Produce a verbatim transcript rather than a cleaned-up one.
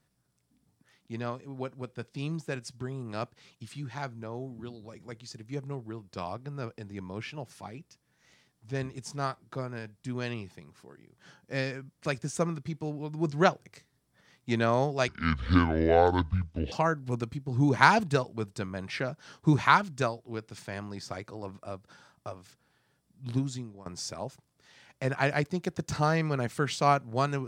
You know, what what the themes that it's bringing up, if you have no real, like like you said, if you have no real dog in the in the emotional fight, then it's not going to do anything for you. Uh, like the, some of the people with, with Relic, you know, like it hit a lot of people hard with the people who have dealt with dementia, who have dealt with the family cycle of of, of losing oneself. And I, I think at the time when I first saw it, one,